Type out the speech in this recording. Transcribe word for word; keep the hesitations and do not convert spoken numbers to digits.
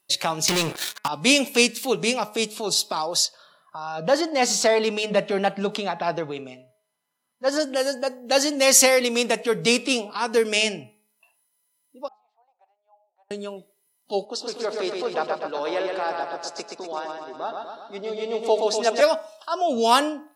counseling. Uh, being faithful, being a faithful spouse, uh, doesn't necessarily mean that you're not looking at other women. Doesn't, that doesn't necessarily mean that you're dating other men. Di ba? Ganun yung focus mo. If you're faithful, dapat loyal ka, dapat stick to one. Di ba? Yun yung, yun yung focus na. Pero, amo one,